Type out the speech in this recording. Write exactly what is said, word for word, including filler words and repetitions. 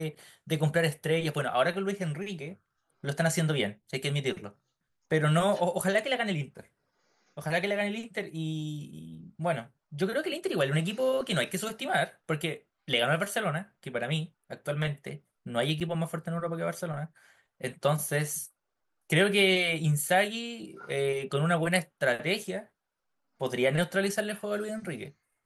de comprar estrellas. Bueno, ahora con Luis Enrique lo están haciendo bien, si hay que admitirlo. Pero no, o- ojalá que le gane el Inter. Ojalá que le gane el Inter y, y, bueno, yo creo que el Inter igual es un equipo que no hay que subestimar, porque le ganó al Barcelona, que para mí, actualmente, no hay equipo más fuerte en Europa que Barcelona. Entonces, creo que Inzaghi, eh, con una buena estrategia, podría neutralizarle el juego a Luis Enrique.